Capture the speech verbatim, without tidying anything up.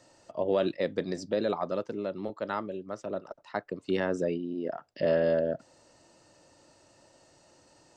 هو ال- بالنسبة لي العضلات اللي ممكن أعمل مثلا أتحكم فيها زي آه،